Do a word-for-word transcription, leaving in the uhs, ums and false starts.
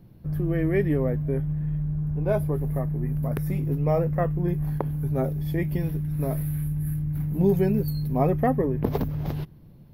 two-way radio right there, and that's working properly. My seat is mounted properly. It's not shaking. It's not moving. It's mounted properly.